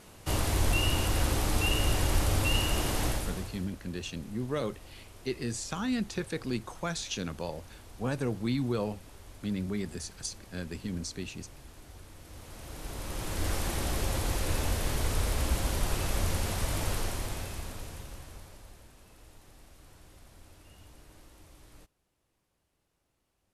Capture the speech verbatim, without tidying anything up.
For the human condition, you wrote, it is scientifically questionable whether we will, meaning we, this, uh, the human species,